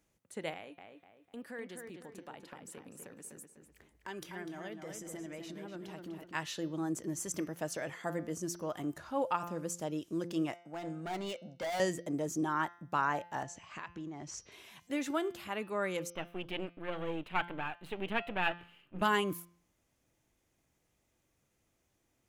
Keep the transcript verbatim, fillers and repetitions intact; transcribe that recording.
today encourages people to buy time-saving services. I'm Karen Miller. This is Innovation Hub. I'm talking with Ashley Whillans, an assistant professor at Harvard Business School and co-author of a study looking at when money does and does not buy us happiness. There's one category of stuff we didn't really talk about. So we talked about buying